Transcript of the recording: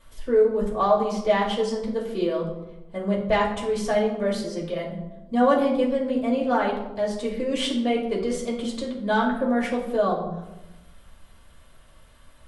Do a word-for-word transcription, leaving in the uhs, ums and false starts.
through with all these dashes into the field and went back to reciting verses again. No one had given me any light as to who should make the disinterested, non-commercial film